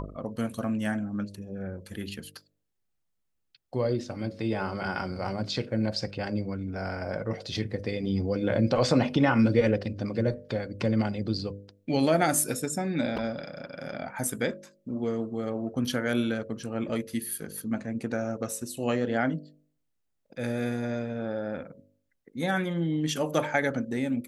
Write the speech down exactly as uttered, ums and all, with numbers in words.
ربنا كرمني يعني وعملت كارير شيفت. كويس. عملت ايه؟ عم... عم- عملت شركة لنفسك يعني، ولا رحت شركة تاني؟ ولا انت اصلا احكي لي عن مجالك، انت مجالك بيتكلم عن ايه بالظبط؟ والله انا أس- اساسا آه، حاسبات و- و- وكنت شغال كنت شغال اي تي في في مكان كده بس صغير يعني. آه، يعني مش افضل حاجه ماديا